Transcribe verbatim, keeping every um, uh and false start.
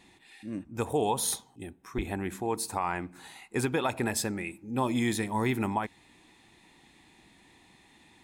Mm. The horse, you know, pre-Henry Ford's time, is a bit like an S M E, not using, or even a micro